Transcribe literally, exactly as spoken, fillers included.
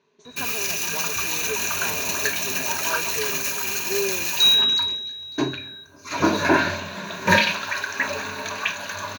This is something that you want to do with your friends. It's hard to really connect.